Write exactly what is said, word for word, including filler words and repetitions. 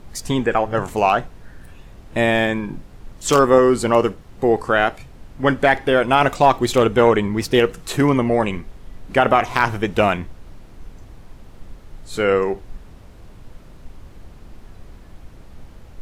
sixteen that I'll never fly, and servos and other bullcrap. Went back there at nine o'clock. We started building. We stayed up to two in the morning. Got about half of it done. So